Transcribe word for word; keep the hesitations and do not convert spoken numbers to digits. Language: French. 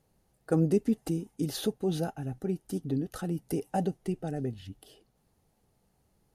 Comme député, il s'opposa à la politique de neutralité adoptée par la Belgique.